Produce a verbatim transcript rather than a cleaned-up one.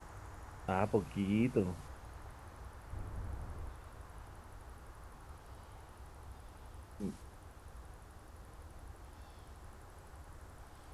Ah, poquito.